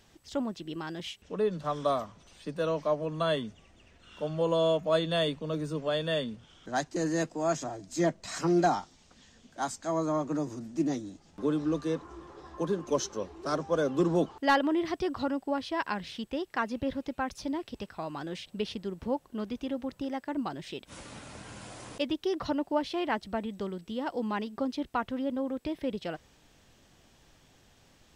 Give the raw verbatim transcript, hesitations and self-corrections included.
শ্রমজীবী মানুষ। কঠিন ঠান্ডা, শীতেরও কাপড় নাই, কম্বল পাই নাই, কোনো কিছু পাই নাই। রাতে যে কুয়াশা, যে ঠান্ডা, কাজ কামা যাওয়ার কোনো বুদ্ধি নাই। গরিব লোকের কঠিন কষ্ট, তারপরে দুর্ভোগ। লালমনিরহাটে ঘন কুয়াশা আর শীতে কাজে বের হতে পারছে না খেটে খাওয়া মানুষ। বেশি দুর্ভোগ নদী তীরবর্তী এলাকার মানুষের। এদিকে ঘন কুয়াশায় রাজবাড়ির দৌলতদিয়া ও মানিকগঞ্জের পাটুরিয়া নৌরুটে ফেরি চলা